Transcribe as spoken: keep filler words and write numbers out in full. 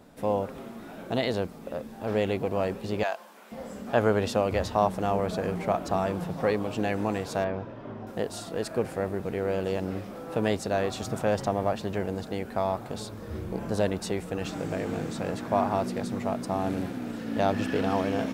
forward. And it is a, a really good way because you get, everybody sort of gets half an hour or so of track time for pretty much no money, so it's, it's good for everybody really. And for me today, it's just the first time I've actually driven this new car because there's only two finished at the moment, so it's quite hard to get some track time, and yeah, I've just been out in it.